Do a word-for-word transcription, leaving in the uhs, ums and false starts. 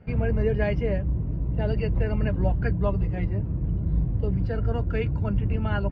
મારી નજર જાય છે ત્યાં લગી અત્યારે મને બ્લોક જ બ્લોક દેખાય છે. તો વિચાર કરો કઈ ક્વોન્ટિટીમાં આ